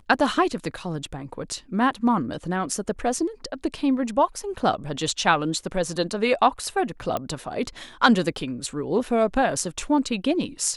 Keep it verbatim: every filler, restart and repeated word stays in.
At the height of the college banquet, Matt Monmouth announced that the president of the Cambridge Boxing Club had just challenged the president of the Oxford Club to fight, under the King's rule, for a purse of twenty guineas.